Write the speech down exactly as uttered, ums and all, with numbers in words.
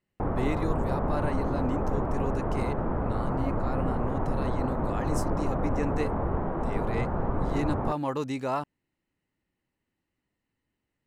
ಬೇರೆಯವ್ರ ವ್ಯಾಪಾರ ಎಲ್ಲ ನಿಂತ್ ಹೋಗ್ತಿರೋದಕ್ಕೆ ನಾನೇ ಕಾರಣ ಅನ್ನೋ ಥರ ಏನೋ ಗಾಳಿ ಸುದ್ದಿ ಹಬ್ಬಿದ್ಯಂತೆ. ದೇವ್ರೇ, ಏನಪ್ಪಾ ಮಾಡೋದೀಗ?